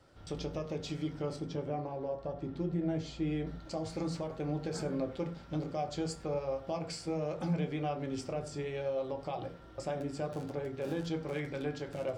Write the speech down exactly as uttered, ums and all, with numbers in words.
Societatea civică suceveană a luat atitudine și s-au strâns foarte multe semnături pentru ca acest parc să revină administrației locale. S-a inițiat un proiect de lege, proiect de lege care a